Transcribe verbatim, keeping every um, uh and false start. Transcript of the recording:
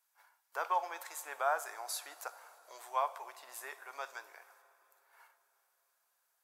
D'abord, on maîtrise les bases et ensuite, on voit pour utiliser le mode manuel.